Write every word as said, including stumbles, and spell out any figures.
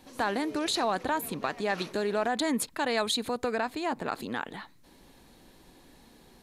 Talentul și-au atras simpatia victorilor agenți, care i-au și fotografiat la final.